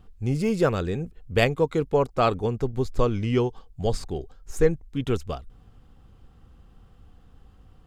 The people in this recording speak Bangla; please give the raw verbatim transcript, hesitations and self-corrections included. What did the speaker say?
নিজেই জানালেন, ব্যাঙ্ককের পর তাঁর গন্তব্যস্থল লিয়ঁ, মস্কো, সেন্ট পিটার্সবার্গ